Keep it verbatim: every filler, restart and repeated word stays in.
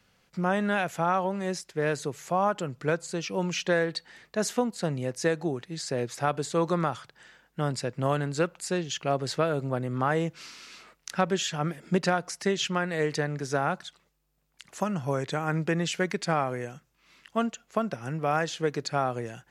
Meine Erfahrung ist, wer sofort und plötzlich umstellt, das funktioniert sehr gut. Ich selbst habe es so gemacht. neunzehnhundertneunundsiebzig, ich glaube es war irgendwann im Mai, habe ich am Mittagstisch meinen Eltern gesagt, von heute an bin ich Vegetarier. Und von da an war ich Vegetarier.